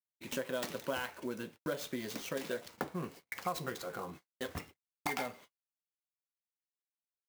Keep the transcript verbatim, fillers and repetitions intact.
You can check it out at the back where the recipe is. It's right there. Hmm. Awesome Bricks dot com. Yep. You're done.